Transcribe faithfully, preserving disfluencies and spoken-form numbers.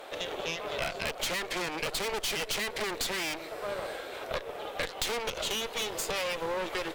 a champion, a team, a champion team, a team, champion team will get a